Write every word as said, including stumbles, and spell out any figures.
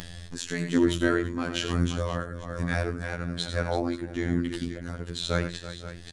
The stranger was very much in his dark, and Adam Adams had all he could do to keep him out of his sight.